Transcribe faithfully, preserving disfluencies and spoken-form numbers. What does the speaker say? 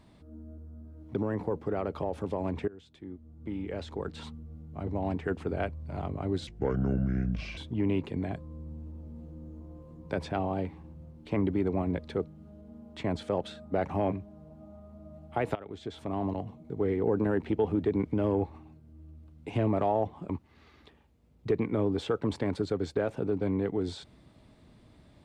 The Marine Corps put out a call for volunteers to be escorts. I volunteered for that. Um, I was by no means unique in that. That's how I came to be the one that took Chance Phelps back home. I thought it was just phenomenal, the way ordinary people who didn't know him at all, um, didn't know the circumstances of his death other than it was